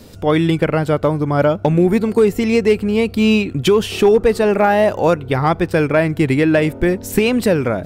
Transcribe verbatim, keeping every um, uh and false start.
Spoil नहीं करना चाहता हूँ तुम्हारा। और मूवी तुमको इसीलिए देखनी है कि जो शो पे चल रहा है और यहाँ पे चल रहा है, इनकी रियल लाइफ पे सेम चल रहा है।